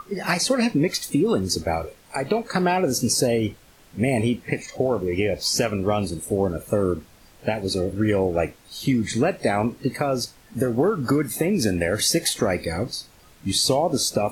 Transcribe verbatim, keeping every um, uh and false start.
I sort of have mixed feelings about it. I don't come out of this and say, man, he pitched horribly. He had seven runs and four and a third. That was a real, like, huge letdown because there were good things in there. Six strikeouts. You saw the stuff